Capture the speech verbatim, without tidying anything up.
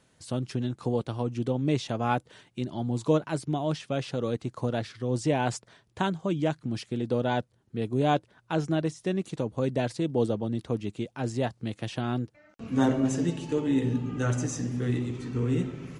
چون این کواته ها جدا می شود، این آموزگار از معاش و شرایط کارش راضی است. تنها یک مشکلی دارد. میگوید از نرسیدن کتاب های درسی با زبان تاجیکی اذیت میکشند. در مسئله کتاب درسی صنف ابتدایی